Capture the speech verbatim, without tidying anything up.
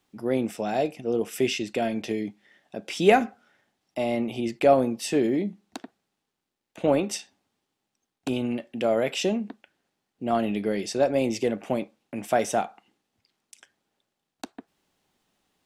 green flag, the little fish is going to appear, and he's going to point in direction ninety degrees. So that means he's going to point and face up.